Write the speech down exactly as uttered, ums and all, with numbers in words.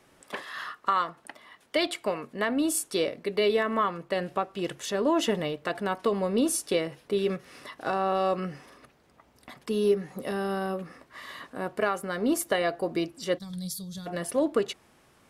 A teďkom na místě, kde já mám ten papír přeložený, tak na tom místě ty, uh, ty uh, prázdná místa, jakoby, že tam nejsou žádné sloupečky,